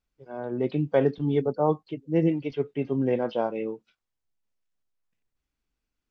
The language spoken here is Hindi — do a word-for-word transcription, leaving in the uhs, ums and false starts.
अ, लेकिन पहले तुम ये बताओ कितने दिन की छुट्टी तुम लेना चाह रहे हो?